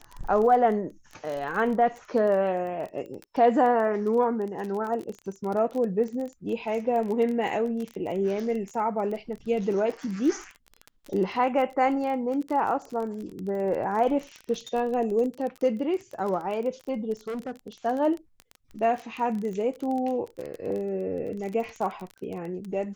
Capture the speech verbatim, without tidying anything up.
أولا عندك كذا نوع من أنواع الاستثمارات والبزنس، دي حاجة مهمة قوي في الأيام الصعبة اللي احنا فيها دلوقتي دي. الحاجة التانية ان انت اصلا عارف تشتغل وانت بتدرس او عارف تدرس وانت بتشتغل، ده في حد ذاته نجاح ساحق يعني بجد.